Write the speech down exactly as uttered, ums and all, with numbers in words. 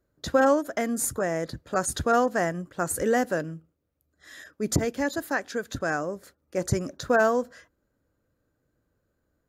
twelve n squared plus twelve n plus eleven. We take out a factor of twelve, getting twelve